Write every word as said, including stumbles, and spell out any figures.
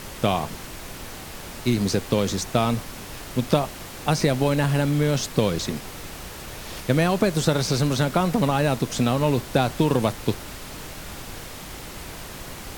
erottaa ihmiset toisistaan, mutta asia voi nähdä myös toisin. Ja meidän opetusarjessa semmoisena kantavana ajatuksena on ollut tämä turvattu